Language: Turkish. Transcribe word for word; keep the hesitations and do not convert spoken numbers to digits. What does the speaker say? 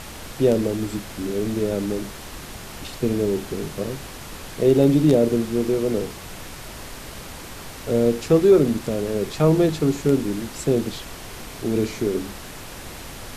Bir yandan müzik dinliyorum, bir yandan işlerine bakıyorum falan. Eğlenceli, yardımcı oluyor bana. Ee, çalıyorum bir tane, evet. Çalmaya çalışıyorum diyeyim. İki senedir uğraşıyorum.